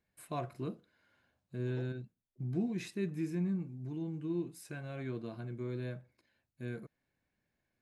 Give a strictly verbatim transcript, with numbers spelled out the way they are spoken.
farklı. Hı hı. Ee, Bu işte dizinin bulunduğu senaryoda hani böyle